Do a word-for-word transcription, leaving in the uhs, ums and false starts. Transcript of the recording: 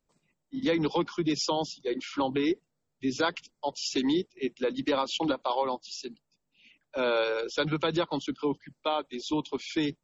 il y a une recrudescence, il y a une flambée des actes antisémites et de la libération de la parole antisémite. Euh, ça ne veut pas dire qu'on ne se préoccupe pas des autres faits